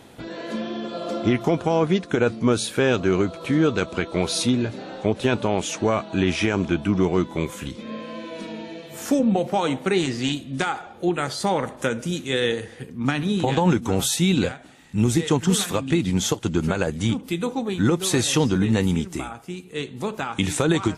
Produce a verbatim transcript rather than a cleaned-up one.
Il comprend vite que l'atmosphère de rupture, d'après Concile, contient en soi les germes de douloureux conflits. Pendant le Concile, nous étions tous frappés d'une sorte de maladie, l'obsession de l'unanimité. Il fallait que